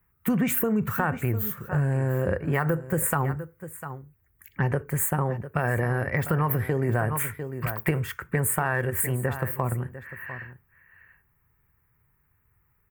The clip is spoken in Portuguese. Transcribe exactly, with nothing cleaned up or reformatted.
Tudo isto foi muito rápido, foi muito rápido. Uh, e a adaptação, uh, e a adaptação, a adaptação, a adaptação para esta nova realidade, nova realidade porque temos que pensar, temos que assim, pensar desta, assim forma. desta forma.